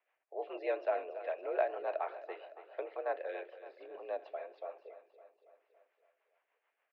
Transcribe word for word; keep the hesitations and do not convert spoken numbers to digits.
Rufen Sie uns an unter null achtzig, fünfhundertelf, siebenhundertzweiundzwanzig.